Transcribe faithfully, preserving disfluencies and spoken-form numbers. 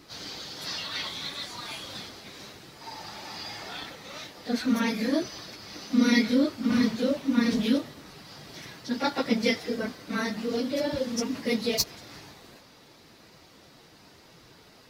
Terus maju, maju, maju, maju. Sempat pakai jet kan, maju aja belum pakai jet.